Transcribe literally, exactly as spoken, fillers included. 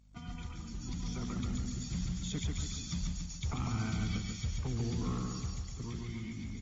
Seven, six, five, four, three.